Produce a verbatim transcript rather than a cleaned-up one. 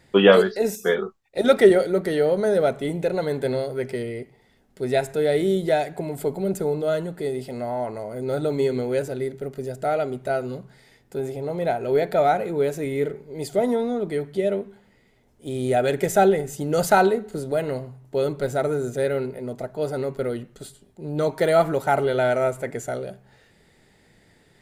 Tú ya ves ese Es, pedo. es lo que yo, lo que yo me debatí internamente, ¿no? De que pues ya estoy ahí, ya como fue como en segundo año que dije, no, no, no es lo mío, me voy a salir, pero pues ya estaba a la mitad, ¿no? Entonces dije, no, mira, lo voy a acabar y voy a seguir mis sueños, ¿no? Lo que yo quiero y a ver qué sale. Si no sale, pues bueno, puedo empezar desde cero en, en otra cosa, ¿no? Pero pues no creo aflojarle, la verdad, hasta que salga.